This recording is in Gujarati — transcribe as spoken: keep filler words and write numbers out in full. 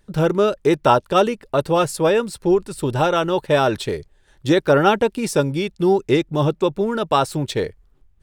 ધર્મ એ તાત્કાલિક અથવા સ્વયંસ્ફૂર્ત સુધારાનો ખ્યાલ છે, જે કર્ણાટકી સંગીતનું એક મહત્ત્વપૂર્ણ પાસું છે.